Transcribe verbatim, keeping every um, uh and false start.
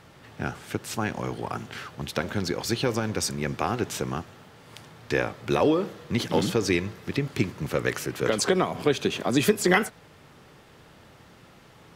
Ja, für zwei Euro an. Und dann können Sie auch sicher sein, dass in Ihrem Badezimmer der blaue nicht mhm. aus Versehen mit dem pinken verwechselt wird. Ganz genau, richtig. Also ich finde es eine ganz